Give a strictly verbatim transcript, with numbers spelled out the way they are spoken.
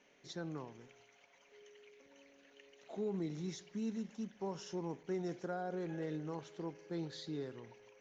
diciannove. Come gli spiriti possono penetrare nel nostro pensiero.